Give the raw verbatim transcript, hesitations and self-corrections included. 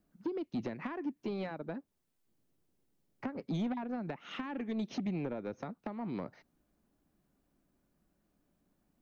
Yemek yiyeceksin her gittiğin yerde. Kanka iyi versen de her gün iki bin lira desen, tamam mı?